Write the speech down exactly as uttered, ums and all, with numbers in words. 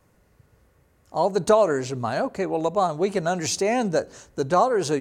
All the daughters of mine. Okay, well, Laban, we can understand that the daughters of